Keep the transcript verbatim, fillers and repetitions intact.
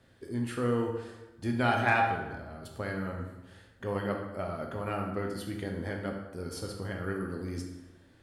Intro did not happen. Uh, I was planning on going up, uh, going out on a boat this weekend and heading up the Susquehanna River to at least